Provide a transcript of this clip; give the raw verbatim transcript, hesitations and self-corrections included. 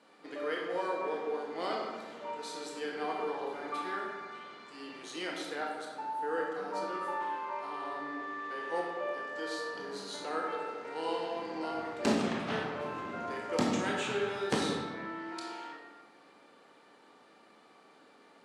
The Great War, World War One. This is the inaugural event here. The museum staff has been very positive. Um, they hope that this is the start of a long, long vacation here. They've built trenches.